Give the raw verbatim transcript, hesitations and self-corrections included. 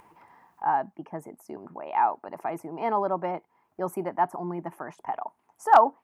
uh, because it's zoomed way out. But if I zoom in a little bit, you'll see that that's only the first petal. So